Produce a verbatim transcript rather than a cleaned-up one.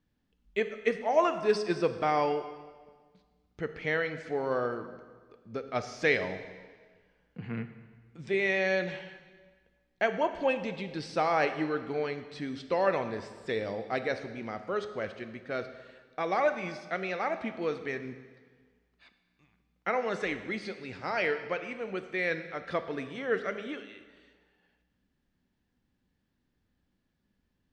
If if all of this is about preparing for the, a sale, mm-hmm. then at what point did you decide you were going to start on this sale? I guess would be my first question, because a lot of these, I mean, a lot of people has been, I don't want to say recently hired, but even within a couple of years, I mean, you